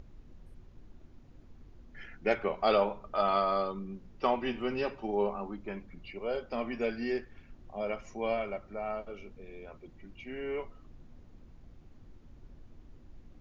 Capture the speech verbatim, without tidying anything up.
D'accord. Alors, euh, tu as envie de venir pour un week-end culturel, tu as envie d'allier à la fois la plage et un peu de culture.